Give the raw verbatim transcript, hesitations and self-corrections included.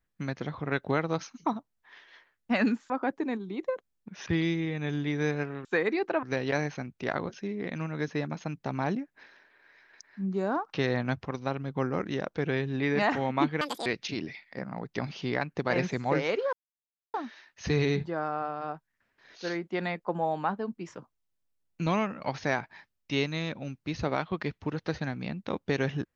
Me trajo recuerdos. ¿En trabajaste en el líder? Sí, en el líder ¿En serio? Tra- de allá de Santiago, sí, en uno que se llama Santa Malia, ¿Ya? que no es por darme color ya, pero es el líder como más grande de Chile. Es una cuestión gigante, ¿En parece mall. serio? Sí, Ya. Pero ahí tiene como más de un piso. no, no, no, o sea, tiene un piso abajo que es puro estacionamiento, pero es